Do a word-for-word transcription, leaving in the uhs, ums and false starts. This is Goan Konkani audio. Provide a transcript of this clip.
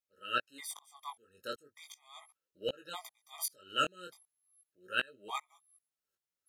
घरातली स्वतः गणिताचो टीचर वर्गांत भितर सरला मात पुराय वर्ग